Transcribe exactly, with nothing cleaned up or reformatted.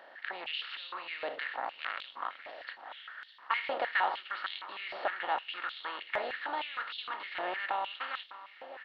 for you to show you a different version of it. I think a thousand percent you summed it up beautifully. Are you familiar with human design at all?